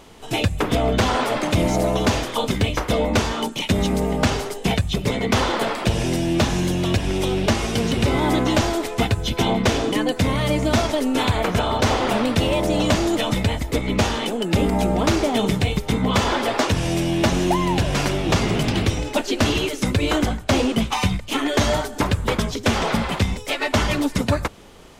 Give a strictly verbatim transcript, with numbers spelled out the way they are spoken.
Make your love kiss on the next go round. Catch you with another, catch you with another. What you gonna do? What you gonna do? Now the party's over, night is all over. Gonna get to you. Don't mess with your mind. Gonna make you wonder. Gonna make you wonder. What you need is a real love, baby. Kind of love won't let you down. Everybody wants to work